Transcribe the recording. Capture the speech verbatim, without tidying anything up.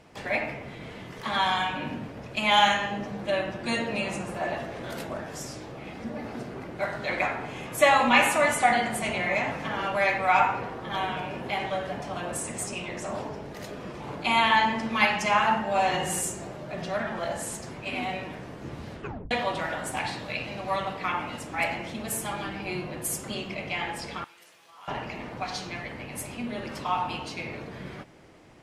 trick. Um, and the good news is that it really works. Or, there we go. So my story started in Siberia, uh, where I grew up um, and lived until I was sixteen years old. And my dad was a journalist in, political journalist actually, in the world of communism, right? And he was someone who would speak against communism a lot and kind of question everything. And so he really taught me to